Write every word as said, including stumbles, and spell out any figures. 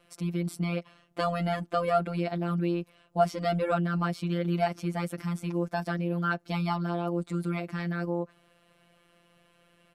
Stevens နဲ့တာဝန်ခံသုံးယောက်တို့ရဲ့အလောင်းတွေဝါရှင်တန်မြို့တော်နာမှာရှိတဲ့လေတပ်အခြေစိုက်စခန်းစီကိုတာချာနေတော့ကပြန်ရောက်လာတာကိုကြိုးဆိုတဲ့အခမ်းအနားကို